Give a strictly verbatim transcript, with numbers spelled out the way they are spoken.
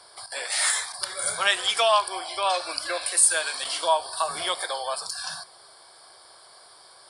네. 원래 이거하고 이거하고 이렇게 써야 되는데 이거하고 바로 이렇게 넘어가서